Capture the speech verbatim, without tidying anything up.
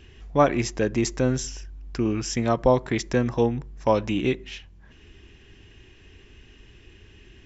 What IS The distance to Singapore Christian Home For The Aged?